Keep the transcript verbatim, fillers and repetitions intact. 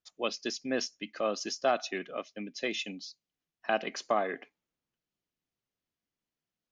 was dismissed because the statute of limitations had expired.